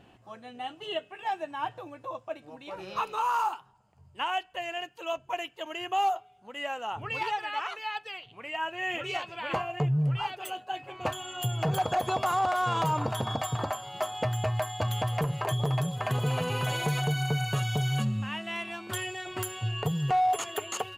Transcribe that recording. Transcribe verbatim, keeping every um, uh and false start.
உன்னை நம்பி எப்படி அந்த நாட்டை உங்ககிட்ட ஒப்படைக்க முடியும்? அம்மா, நாட்டை இடத்தில் ஒப்படைக்க முடியுமோ? முடியாதா? முடியாதுடா. முடியாது. முடியாது. முடியாது. முடியாது. சொல்லத்தக்குமா? சொல்லத்தக்குமா?